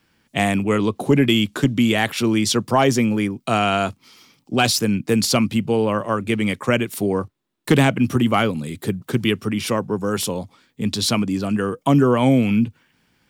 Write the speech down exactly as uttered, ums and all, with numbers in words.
and where liquidity could be actually surprisingly uh, less than than some people are, are giving it credit for, could happen pretty violently. It could could be a pretty sharp reversal into some of these under under-owned